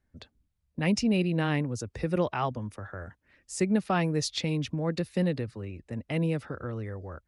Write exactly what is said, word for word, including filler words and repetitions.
nineteen eighty-nine was a pivotal album for her, signifying this change more definitively than any of her earlier work.